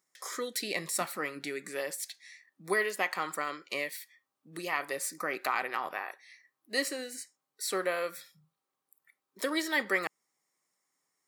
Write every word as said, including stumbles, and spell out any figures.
cruelty and suffering do exist, where does that come from if we have this great God and all that? This is sort of the reason I bring up